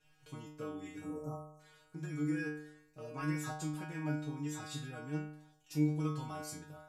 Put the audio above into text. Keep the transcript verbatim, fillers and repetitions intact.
톤이 있다고 얘기합니다. 근데 그게 어, 만약에 사천팔백만 톤이 사실이라면 중국보다 더 많습니다.